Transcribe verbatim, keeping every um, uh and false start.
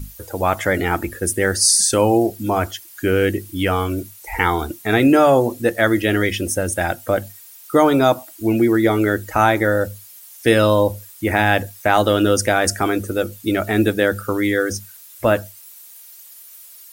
to watch right now because there's so much good young talent. And I know that every generation says that, but growing up when we were younger, Tiger, Phil, you had Faldo and those guys coming to the, you know, end of their careers. But